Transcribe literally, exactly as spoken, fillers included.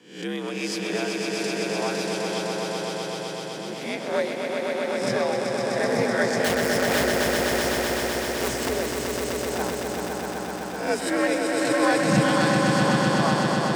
Doing what you see, you wait, wait, wait, wait, wait, so everything works. That's too many, too many